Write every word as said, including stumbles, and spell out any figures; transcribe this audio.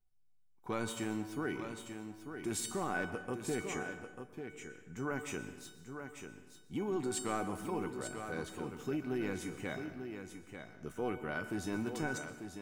Question three. Question three. Describe a describe picture. A picture. Directions. Directions. You will describe a photograph as completely as you can. The photograph is in the test.